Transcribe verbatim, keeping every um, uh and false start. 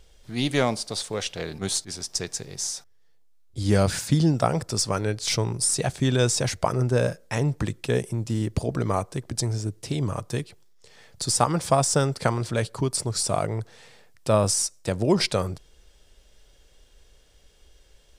wie wir uns das vorstellen müssen, dieses C C S. Ja, vielen Dank. Das waren jetzt schon sehr viele, sehr spannende Einblicke in die Problematik bzw. Thematik. Zusammenfassend kann man vielleicht kurz noch sagen, dass der Wohlstand